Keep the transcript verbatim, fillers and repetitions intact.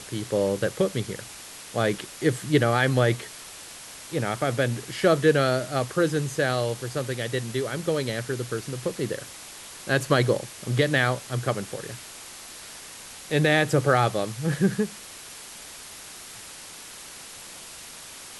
people that put me here. Like, if, you know, I'm like, you know, if I've been shoved in a, a prison cell for something I didn't do, I'm going after the person that put me there. That's my goal. I'm getting out. I'm coming for you. And that's a problem.